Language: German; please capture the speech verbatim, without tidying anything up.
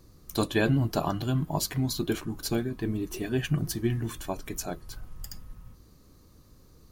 Dort werden unter anderem ausgemusterte Flugzeuge der militärischen und zivilen Luftfahrt gezeigt.